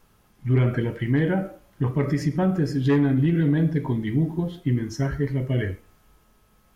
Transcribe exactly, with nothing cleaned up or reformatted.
Durante la primera, los participantes llenan libremente con dibujos y mensajes la pared.